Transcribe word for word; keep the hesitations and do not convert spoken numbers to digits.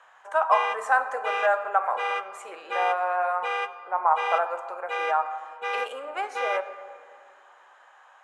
Ho presente quel, quella ma- mm, sì, il- la mappa, la cartografia, e invece